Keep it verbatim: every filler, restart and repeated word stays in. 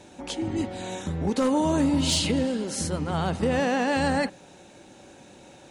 У того исчез навек.